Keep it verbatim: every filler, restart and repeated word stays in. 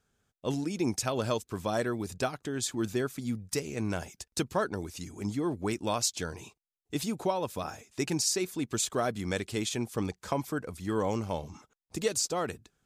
A leading telehealth provider with doctors who are there for you day and night to partner with you in your weight loss journey. If you qualify, they can safely prescribe you medication from the comfort of your own home. To get started,